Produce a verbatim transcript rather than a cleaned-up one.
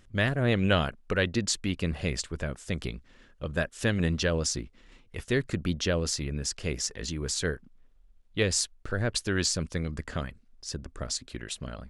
Mad I am not, but I did speak in haste without thinking of that feminine jealousy, if there could be jealousy in this case, as you assert. Yes, perhaps there is something of the kind, said the prosecutor, smiling.